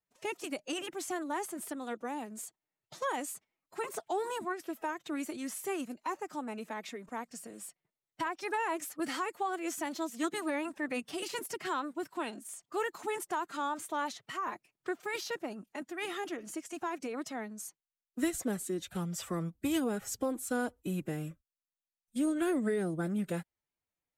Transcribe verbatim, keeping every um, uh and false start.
fifty to eighty percent less than similar brands. Plus, Quince only works with factories that use safe and ethical manufacturing practices. Pack your bags with high-quality essentials you'll be wearing for vacations to come with Quince. Go to quince.com slash pack for free shipping and three hundred sixty-five day returns. This message comes from B O F sponsor eBay. You'll know real when you get